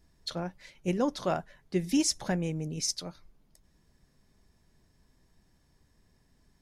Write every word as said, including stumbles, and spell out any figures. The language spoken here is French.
et l'autre de vice-premier ministre.